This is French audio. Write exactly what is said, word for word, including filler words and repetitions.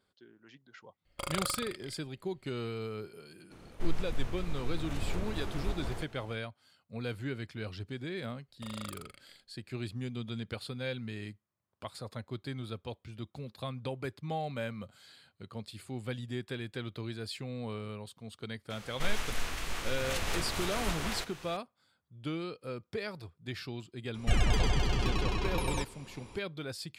de logique de choix. Mais on sait, Cédrico, que euh, au-delà des bonnes résolutions, il y a toujours des effets pervers. On l'a vu avec le R G P D, hein, qui euh, sécurise mieux nos données personnelles, mais par certains côtés nous apporte plus de contraintes, d'embêtement même, euh, quand il faut valider telle et telle autorisation euh, lorsqu'on se connecte à Internet. Euh, est-ce que là, on ne risque pas de euh, perdre des choses également, perdre des fonctions, perdre de la sécurité?